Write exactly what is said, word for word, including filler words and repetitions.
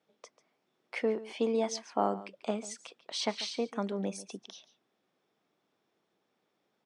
que Phileas Fogg-esque cherchait un domestique.